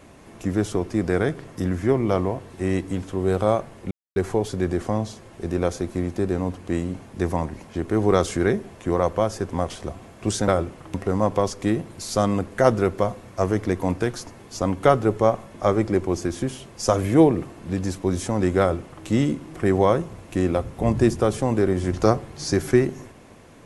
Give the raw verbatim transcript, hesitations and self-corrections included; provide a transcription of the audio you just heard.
qui veut sortir des règles, il viole la loi et il trouvera les forces de défense et de la sécurité de notre pays devant lui. Je peux vous rassurer qu'il n'y aura pas cette marche-là. Tout simplement parce que ça ne cadre pas avec les contextes, ça ne cadre pas avec les processus, ça viole les dispositions légales qui prévoient que la contestation des résultats s'est faite